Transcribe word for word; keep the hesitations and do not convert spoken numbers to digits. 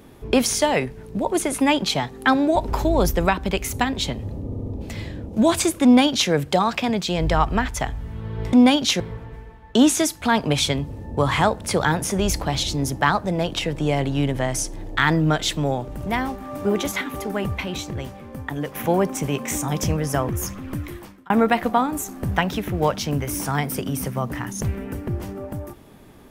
If so, what was its nature and what caused the rapid expansion? What is the nature of dark energy and dark matter? The nature. E S A's Planck mission will help to answer these questions about the nature of the early universe and much more. Now, we will just have to wait patiently and look forward to the exciting results. I'm Rebecca Barnes. Thank you for watching this Science at E S A vodcast.